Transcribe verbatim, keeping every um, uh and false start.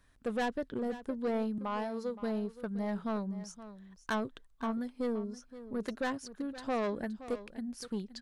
The rabbit led the way miles away from their homes, out on the hills where the grass grew tall and thick and sweet.